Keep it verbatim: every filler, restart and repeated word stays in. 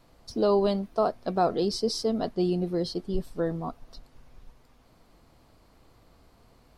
Sloan taught about racism at the University of Vermont.